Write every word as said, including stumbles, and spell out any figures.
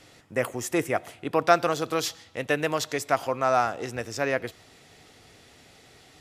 de justicia. Y, por tanto, nosotros entendemos que esta jornada es necesaria, que es